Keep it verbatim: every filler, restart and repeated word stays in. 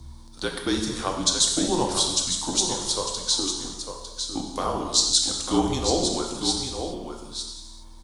Der Quake har vi test all off since we crossed the Antarctic Circle, but Bowers has kept going in all weathers.